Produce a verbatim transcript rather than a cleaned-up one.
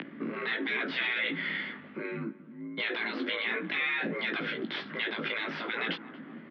bardziej niedorozwinięte, niedofinansowane.